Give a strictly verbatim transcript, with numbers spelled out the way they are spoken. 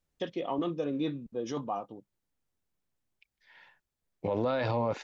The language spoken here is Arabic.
شركه او نقدر نجيب جوب على طول؟ والله هو